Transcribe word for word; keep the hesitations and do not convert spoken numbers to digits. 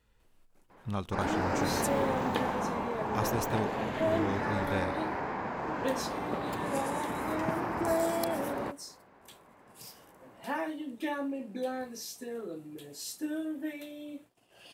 În alt oraș în ciudă. Asta este o, o, o idee. How you got me blind is still a mystery.